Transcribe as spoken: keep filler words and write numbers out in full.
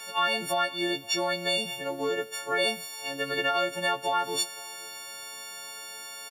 I invite you to join me in a word of prayer, and then we're going to open our Bibles